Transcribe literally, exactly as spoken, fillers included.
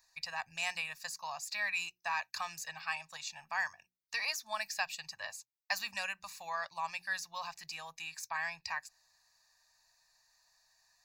to that mandate of fiscal austerity that comes in a high inflation environment. There is one exception to this. As we've noted before, lawmakers will have to deal with the expiring tax